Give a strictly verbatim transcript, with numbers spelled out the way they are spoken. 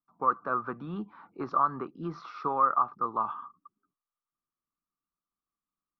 Portavadie is on the east shore of the loch.